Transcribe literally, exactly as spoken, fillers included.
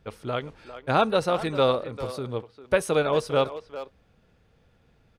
Flaggen. Wir haben das auch in der, in der besseren Auswertung